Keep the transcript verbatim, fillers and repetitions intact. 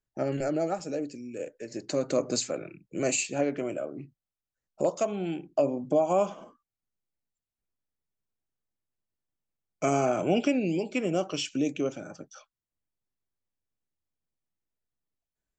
من من احسن لعيبه التوب ده فعلا. ماشي، حاجه جميله قوي. رقم أربعة. آه ممكن ممكن نناقش بليك جريفن على فكرة.